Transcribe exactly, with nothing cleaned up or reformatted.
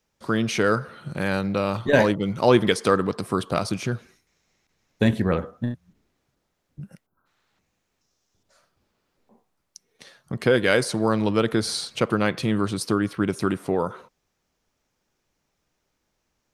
screen share, and uh, yeah. I'll even I'll even get started with the first passage here. Thank you, brother. Okay, guys, so we're in Leviticus chapter nineteen, verses thirty-three to thirty-four.